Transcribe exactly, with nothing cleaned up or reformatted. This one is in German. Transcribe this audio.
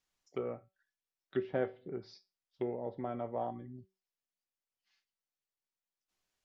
Geschäft ist, so aus meiner Wahrnehmung.